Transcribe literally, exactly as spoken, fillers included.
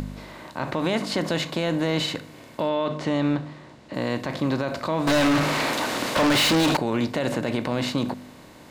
A powiedzcie coś kiedyś o tym y, takim dodatkowym pomyślniku, literce takiej pomyślniku.